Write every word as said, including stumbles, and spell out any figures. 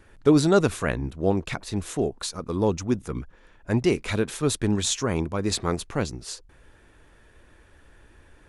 There was another friend, one Captain Fawkes, at the lodge with them, and Dick had at first been restrained by this man's presence.